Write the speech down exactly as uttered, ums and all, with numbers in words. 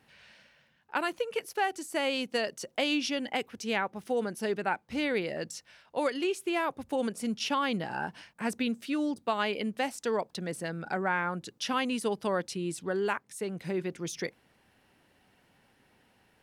And I think it's fair to say that Asian equity outperformance over that period, or at least the outperformance in China, has been fueled by investor optimism around Chinese authorities relaxing COVID restrictions.